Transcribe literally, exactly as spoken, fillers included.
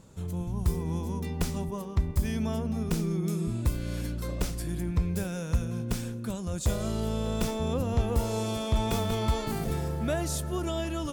O havalimanı xatirimdə qalacaq. Məcbur ayrılıq